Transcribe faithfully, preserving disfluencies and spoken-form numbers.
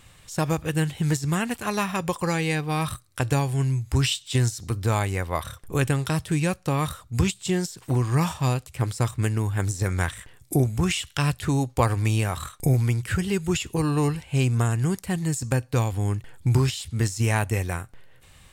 Sabab idan himizmanet Allaha baqrayevach qadavun bush jins budayevach. U idan qatu yattach bush jins u rahat kamsach menu hamzemach. و بوش قطو برمیخ و من کل بوش اولول هیمانو تا نسبت داون بوش بزیاده لا